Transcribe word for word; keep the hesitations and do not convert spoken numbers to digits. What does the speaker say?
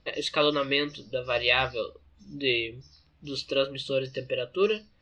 escalonamento da variável de, dos transmissores de temperatura.